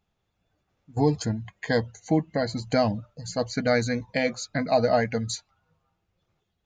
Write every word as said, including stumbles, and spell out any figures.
Woolton kept food prices down by subsidizing eggs and other items.